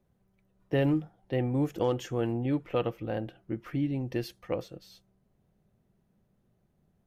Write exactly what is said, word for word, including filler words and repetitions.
Then, they moved on to a new plot of land, repeating this process.